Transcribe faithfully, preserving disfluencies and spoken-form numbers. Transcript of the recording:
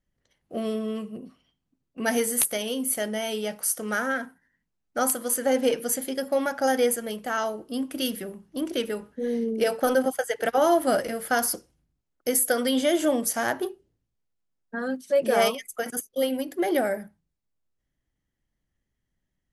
um- uma resistência, né, e acostumar, nossa, você vai ver, você fica com uma clareza mental incrível, incrível. Eu, Hum. quando eu vou fazer prova, eu faço estando em jejum, sabe? Ah, que E aí legal. as coisas fluem muito melhor.